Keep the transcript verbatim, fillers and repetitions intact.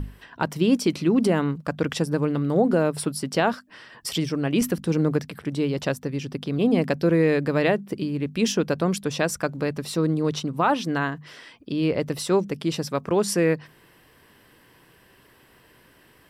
ответить людям, которых сейчас довольно много в соцсетях, среди журналистов тоже много таких людей, я часто вижу такие мнения, которые говорят или пишут о том, что сейчас как бы это все не очень важно, и это все такие сейчас вопросы